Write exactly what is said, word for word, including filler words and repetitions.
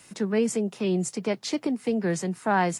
to Raising Cane's to get chicken fingers and fries